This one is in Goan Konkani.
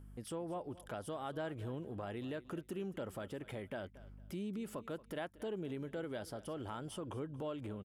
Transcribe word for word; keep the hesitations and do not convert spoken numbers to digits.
चो वा उदकाचो आदार घेवन उबारिल्ल्या कृत्रीम टर्फाचेर खेळटात, तीयबी फकत त्र्यात्तर मिलिमीटर व्यासाचो ल्हानसो घट बॉल घेवन.